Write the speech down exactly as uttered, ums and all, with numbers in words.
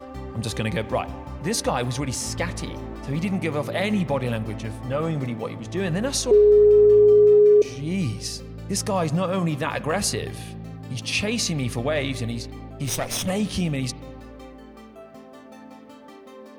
I'm just going to go, right, this guy was really scatty, so he didn't give off any body language of knowing really what he was doing. Then I saw, jeez, this guy's not only that aggressive, he's chasing me for waves, and he's he's like snaking him, and he's